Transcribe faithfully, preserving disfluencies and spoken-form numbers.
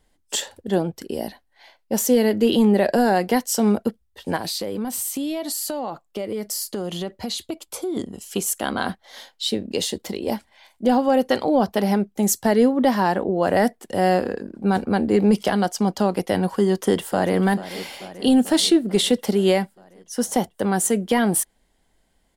runt er. Jag ser det inre ögat som öppnar sig. Man ser saker i ett större perspektiv, fiskarna tjugo tjugotre. Det har varit en återhämtningsperiod det här året. Man, man, det är mycket annat som har tagit energi och tid för er. Men inför tjugo tjugotre så sätter man sig ganska